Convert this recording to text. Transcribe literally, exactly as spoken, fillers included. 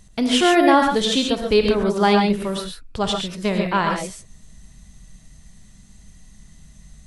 And sure enough, the sheet of paper was lying before Plushkin's very eyes.